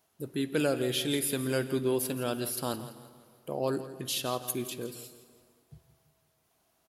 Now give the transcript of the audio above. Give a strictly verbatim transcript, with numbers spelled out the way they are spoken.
The people are racially similar to those in Rajasthan, tall with sharp features.